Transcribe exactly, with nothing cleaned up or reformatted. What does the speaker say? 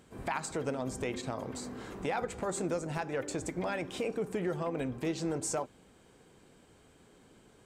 faster than unstaged homes. The average person doesn't have the artistic mind and can't go through your home and envision themselves